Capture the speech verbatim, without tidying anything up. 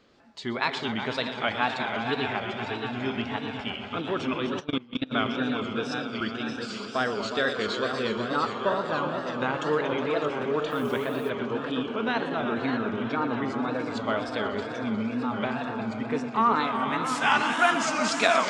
To actually, because I, I had to, I really had to, because I really had to pee. Unfortunately, between me and the bathroom was this freaking spiral staircase. Luckily, I did not fall down that or any of the other four times I had to get up and go pee. But that is neither here nor there. John, the reason why there's a spiral staircase between me and my bathroom is because I am in San Francisco!